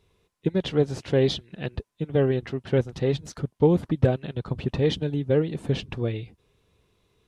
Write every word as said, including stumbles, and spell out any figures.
Image registration and invariant representations could both be done in a computationally very efficient way.